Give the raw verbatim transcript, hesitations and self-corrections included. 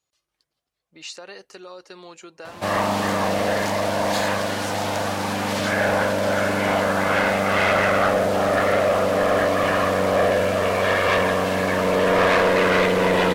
بیشتر اطلاعات موجود در